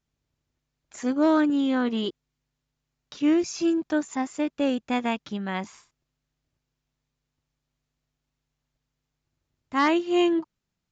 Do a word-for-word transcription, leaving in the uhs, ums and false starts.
都合により、休診とさせていただきます。大変